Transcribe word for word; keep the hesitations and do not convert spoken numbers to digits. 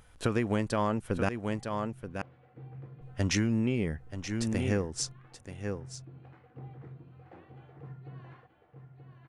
So they went on for so that. They went on for that, and drew near and drew to near, the hills, to the hills.